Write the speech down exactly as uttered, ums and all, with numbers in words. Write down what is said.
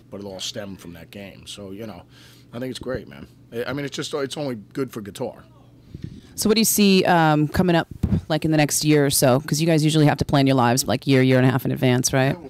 but it all stemmed from that game. So, you know, I think it's great, man. I mean, it's just, it's only good for guitar. So what do you see um, coming up, like, in the next year or so? Because you guys usually have to plan your lives, like, year, year and a half in advance, right?